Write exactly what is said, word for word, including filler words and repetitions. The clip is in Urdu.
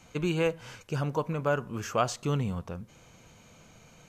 یہ بھی ہے کہ ہم کو اپنے بارے وشواس کیوں نہیں ہوتا.